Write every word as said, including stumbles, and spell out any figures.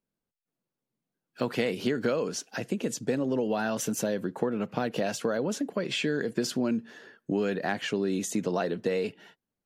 Okay, here goes. I think it's been a little while since I have recorded a podcast where I wasn't quite sure if this one would actually see the light of day.